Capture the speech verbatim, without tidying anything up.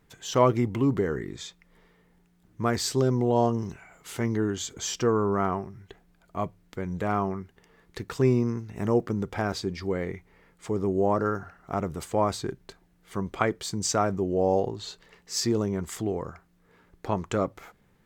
soggy blueberries. My slim, long fingers stir around, up and down, to clean and open the passageway for the water out of the faucet, from pipes inside the walls, ceiling and floor, pumped up